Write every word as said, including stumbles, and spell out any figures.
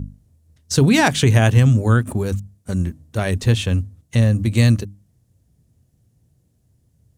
So we actually had him work with a dietitian and began to